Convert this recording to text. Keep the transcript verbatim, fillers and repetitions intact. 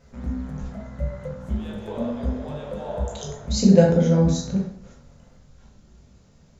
всегда пожалуйста.